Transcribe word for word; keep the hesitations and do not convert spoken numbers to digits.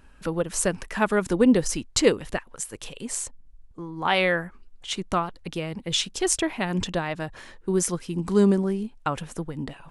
Eva would have sent the cover of the window seat, too, if that was the case. Liar, she thought again as she kissed her hand to Diva, who was looking gloomily out of the window.